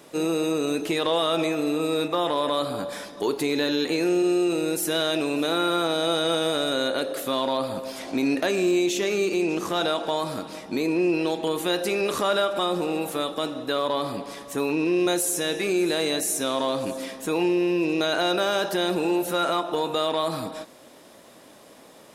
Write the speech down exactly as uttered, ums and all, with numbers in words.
كرام بررة قتل الإنسان ما أكفره من أي شيء خلقه من نطفة خلقه فقدره ثم السبيل يسره ثم أماته فأقبره